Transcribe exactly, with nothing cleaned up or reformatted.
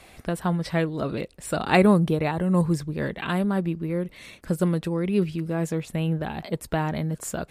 That's how much I love it. So I don't get it. I don't know who's weird. I might be weird because the majority of you guys are saying that it's bad and it sucks.